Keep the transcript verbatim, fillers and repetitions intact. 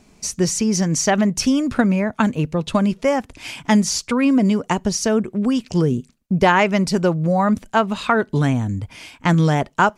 the season seventeen premiere on April twenty-fifth and stream a new episode weekly. Dive into the warmth of Heartland and let Up